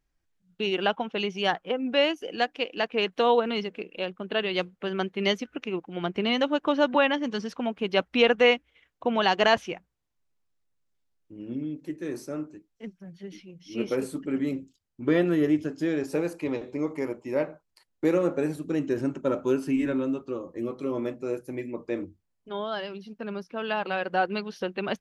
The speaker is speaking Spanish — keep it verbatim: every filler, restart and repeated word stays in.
vivirla con felicidad. En vez la que, la que ve todo bueno, dice que eh, al contrario, ella pues mantiene así porque como mantiene viendo fue cosas buenas, entonces como que ya pierde como la gracia. Mm, qué interesante. Entonces sí, Me sí, parece sí. súper bien. Bueno, Yarita, chévere. Sabes que me tengo que retirar, pero me parece súper interesante para poder seguir hablando otro, en otro momento de este mismo tema. No, dale, Wilson, tenemos que hablar, la verdad me gustó el tema.